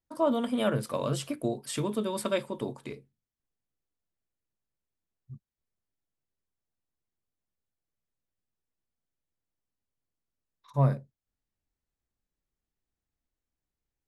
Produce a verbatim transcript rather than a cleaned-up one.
阪はどの辺にあるんですか？私結構仕事で大阪行くこと多くて。はい。